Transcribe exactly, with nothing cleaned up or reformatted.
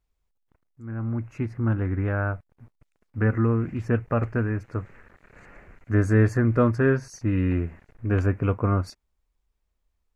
Me da muchísima alegría verlo y ser parte de esto. Desde ese entonces y desde que lo conocí.